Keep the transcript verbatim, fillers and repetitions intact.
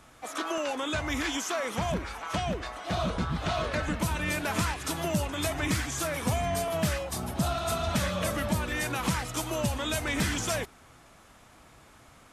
Come on and let me hear you say ho, ho, ho, ho. Everybody in the house, come on and let me hear you say ho, ho. Everybody in the house, come on and let me hear you say